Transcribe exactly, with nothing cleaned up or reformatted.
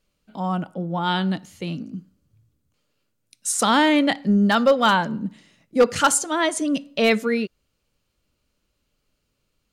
on one thing. Sign number one, you're customizing every